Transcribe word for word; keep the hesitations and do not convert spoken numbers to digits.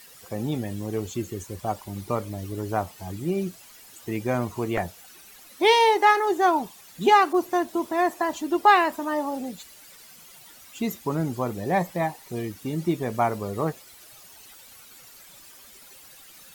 că nimeni nu reușise să facă un tort mai grozav ca ei, strigă înfuriat. E, dar nu zău! Ia gustă tu pe ăsta și după aia să mai vorbești! Și spunând vorbele astea, îl ținti pe Barbă Roșie